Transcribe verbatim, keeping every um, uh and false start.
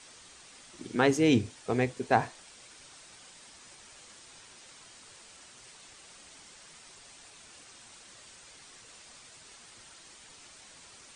Mas e aí, como é que tu tá?